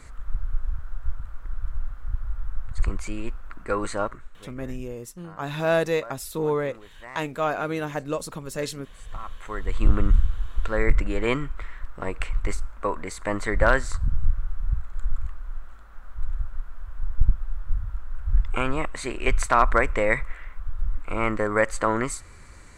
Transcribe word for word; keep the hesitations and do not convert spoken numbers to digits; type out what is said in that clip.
As you can see, it goes up. For many years. Mm. I heard it, I saw it, and guy, I mean, I had lots of conversation with... Stop for the human player to get in, like this boat dispenser does. And yeah, see, it stopped right there, and the redstone is